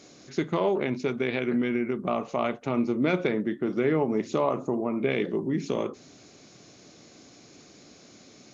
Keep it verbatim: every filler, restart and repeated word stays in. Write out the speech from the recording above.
Mexico and said they had emitted about five tons of methane because they only saw it for one day, but we saw it